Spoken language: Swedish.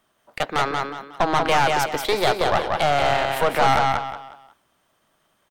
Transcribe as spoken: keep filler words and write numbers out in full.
Och att man, om man blir arbetsbefriad då, eh, får dra